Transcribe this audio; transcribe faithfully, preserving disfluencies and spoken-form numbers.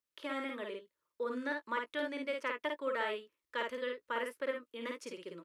ആഖ്യാനങ്ങളിൽ ഒന്ന് മറ്റൊന്നിന്റെ ചട്ടക്കൂടായി കഥകൾ പരസ്പരം ഇണച്ചിരിക്കുന്നു.